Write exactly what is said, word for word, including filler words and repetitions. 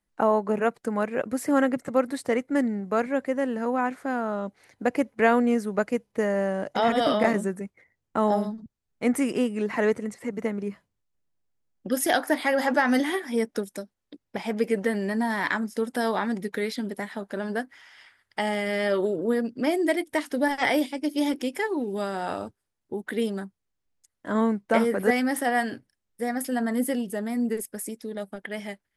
او جربت مره. بصي، هو انا جبت برضو، اشتريت من بره كده اللي هو عارفه، باكت براونيز وباكت آه، اه الحاجات اه الجاهزه دي. او اه. انتي ايه الحلويات اللي انت بتحبي تعمليها؟ بصي اكتر حاجه بحب اعملها هي التورته. بحب جدا ان انا اعمل تورته واعمل الديكوريشن بتاعها والكلام ده. آه و- وما يندرج تحته بقى اي حاجه فيها كيكه و... وكريمه. اه، آه تحفه ده. زي مثلا زي مثلا لما نزل زمان ديسباسيتو لو فاكراها.